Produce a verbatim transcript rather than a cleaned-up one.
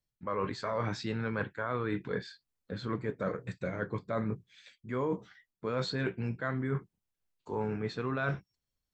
valorizados así en el mercado y pues eso es lo que está, está costando. Yo puedo hacer un cambio con mi celular